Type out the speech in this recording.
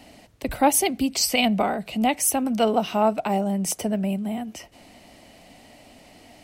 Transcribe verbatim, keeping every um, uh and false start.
The Crescent Beach Sandbar connects some of the Le Havre Islands to the mainland.